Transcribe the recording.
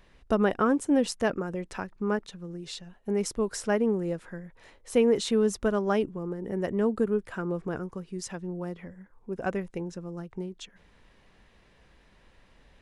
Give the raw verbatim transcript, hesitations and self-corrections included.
But my aunts and their stepmother talked much of Alicia, and they spoke slightingly of her, saying that she was but a light woman, and that no good would come of my Uncle Hugh's having wed her, with other things of a like nature.